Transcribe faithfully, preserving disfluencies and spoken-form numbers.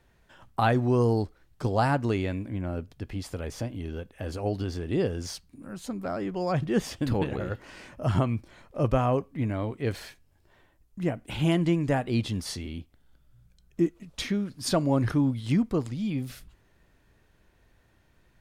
I will gladly, and you know, the piece that I sent you, that as old as it is, there's some valuable ideas in totally. there um, about, you know, if, yeah, handing that agency to someone who you believe